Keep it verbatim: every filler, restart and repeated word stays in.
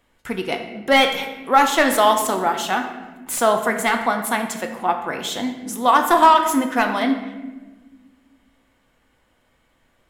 pretty good. But Russia is also Russia. So, for example, on scientific cooperation, there's lots of hawks in the Kremlin.